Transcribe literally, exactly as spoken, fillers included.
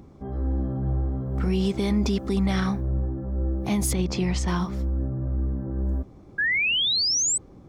Breathe in deeply now and say to yourself,